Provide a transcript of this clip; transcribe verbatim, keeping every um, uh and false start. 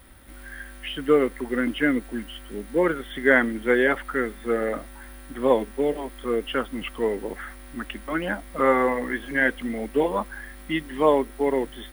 ще дойдат ограничено количество отбори. За сега имаме заявка за два отбора от частна школа в Македония, извиняйте, Молдова, и два отбора от